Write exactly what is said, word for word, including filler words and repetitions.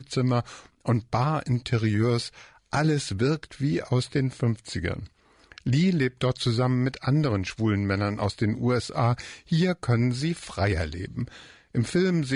Zimmer und Bar-Interieurs, alles wirkt wie aus den fünfzigern. Lee lebt dort zusammen mit anderen schwulen Männern aus den U S A. Hier können sie freier leben. Im Film